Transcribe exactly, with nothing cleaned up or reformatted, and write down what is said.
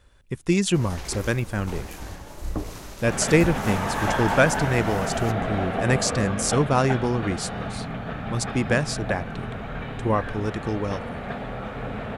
If these remarks have any foundation, that state of things which will best enable us to improve and extend so valuable a resource must be best adapted to our political welfare.